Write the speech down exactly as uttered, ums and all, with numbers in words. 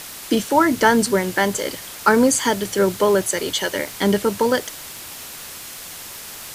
Before guns were invented, armies had to throw bullets at each other, and if a bullet